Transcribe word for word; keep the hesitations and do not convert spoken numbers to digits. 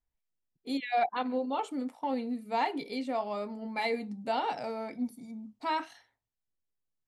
Et euh, à un moment, je me prends une vague et genre euh, mon maillot de bain, euh, il, il part.